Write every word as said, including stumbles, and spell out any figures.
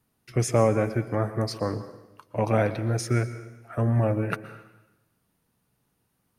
به سعادتت مهناز خانم. آقا علی مثل همون موقع